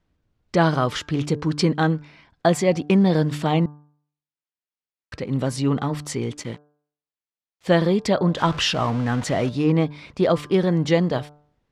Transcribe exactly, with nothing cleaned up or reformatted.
Darauf spielte Putin an, als er die inneren Feinde der Invasion aufzählte. Verräter und Abschaum nannte er jene, die auf ihren Gender